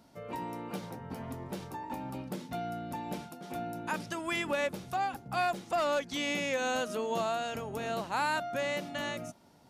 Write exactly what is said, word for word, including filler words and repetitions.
After we wait for oh, four years, what will happen next?